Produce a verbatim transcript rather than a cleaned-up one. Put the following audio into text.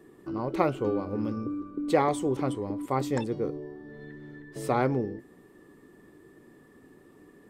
然后探索完，我们加速探索完，发现这个史莱姆